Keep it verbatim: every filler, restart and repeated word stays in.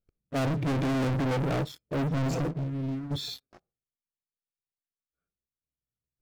calculating multiple graphs. For example, we use